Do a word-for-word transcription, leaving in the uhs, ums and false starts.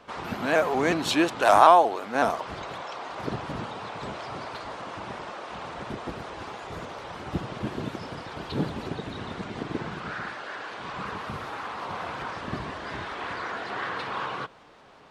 And that wind's just a howling now.